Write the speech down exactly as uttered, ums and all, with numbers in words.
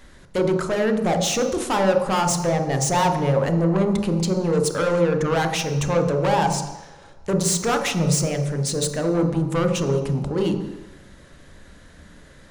They declared that should the fire cross Van Ness Avenue and the wind continue its earlier direction toward the west, the destruction of San Francisco would be virtually complete.